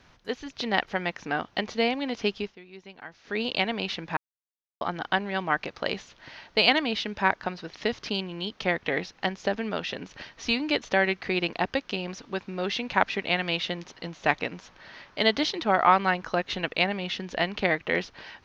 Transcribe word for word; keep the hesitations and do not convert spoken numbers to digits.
This is Jeanette from Mixamo, and today I'm going to take you through using our free animation pack on the Unreal Marketplace. The animation pack comes with fifteen unique characters and seven motions, so you can get started creating epic games with motion captured animations in seconds. In addition to our online collection of animations and characters,